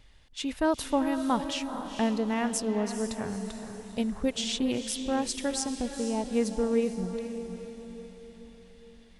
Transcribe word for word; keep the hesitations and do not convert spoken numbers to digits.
She felt for him much, and an answer was returned, in which she expressed her sympathy at his bereavement.